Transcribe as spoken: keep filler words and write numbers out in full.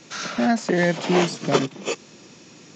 Ah, Sarah, cheers, buddy.